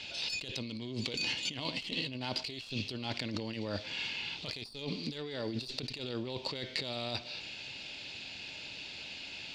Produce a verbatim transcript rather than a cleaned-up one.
get them to move, but you know, in an application, they're not going to go anywhere. Okay, so there we are. We just put together a real quick uh,